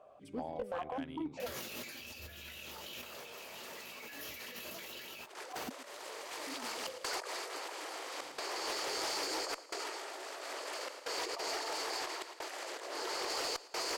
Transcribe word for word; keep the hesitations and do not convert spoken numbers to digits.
small, fine dining.